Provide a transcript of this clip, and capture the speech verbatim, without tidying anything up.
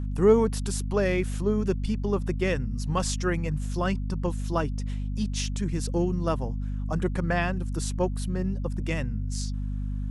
Through its display flew the people of the Gens, mustering in flight above flight, each to his own level, under command of the spokesman of the Gens.